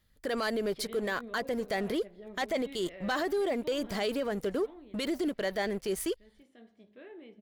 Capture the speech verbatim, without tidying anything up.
క్రమాన్ని మెచ్చుకున్న అతని తండ్రి అతనికి బహదూర్ అంటే ధైర్యవంతుడు బిరుదును ప్రదానం చేసి